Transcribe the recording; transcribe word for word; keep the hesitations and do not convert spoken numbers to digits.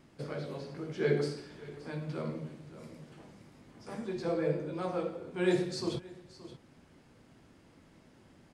I should also do jokes. And um, um, somebody tell me another very sort of